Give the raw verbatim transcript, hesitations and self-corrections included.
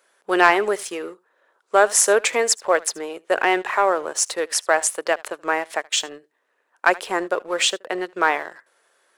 When I am with you, love so transports me that I am powerless to express the depth of my affection. I can but worship and admire.